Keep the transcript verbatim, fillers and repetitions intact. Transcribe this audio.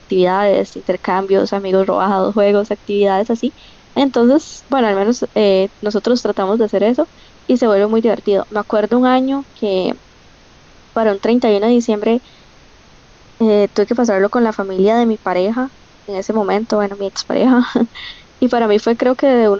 actividades, intercambios, amigos robados, juegos, actividades así. Entonces, bueno, al menos eh, nosotros tratamos de hacer eso y se vuelve muy divertido. Me acuerdo un año que para un treinta y uno de diciembre eh, tuve que pasarlo con la familia de mi pareja en ese momento, bueno, mi expareja. Y para mí fue creo que de uno